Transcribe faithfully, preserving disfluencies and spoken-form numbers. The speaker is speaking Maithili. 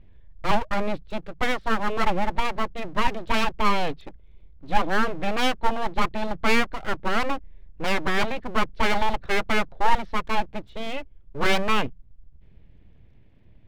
अनिश्चितता से हमर हृदय गति बढ़ जाइत अछि जे हम बिना कोनो जटिलताक अपन नाबालिग बच्चा लेल खाता खोल सकैत छी वा नहि।